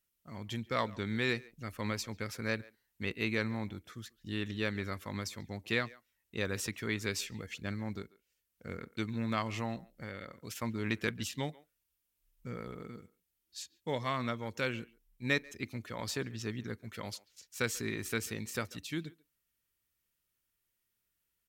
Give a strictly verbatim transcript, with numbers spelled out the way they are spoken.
Alors, d'une part, de mes informations personnelles, mais également de tout ce qui est lié à mes informations bancaires et à la sécurisation bah, finalement de, euh, de mon argent euh, au sein de l'établissement, euh, aura un avantage net et concurrentiel vis-à-vis de la concurrence. Ça, c'est, ça, c'est une certitude.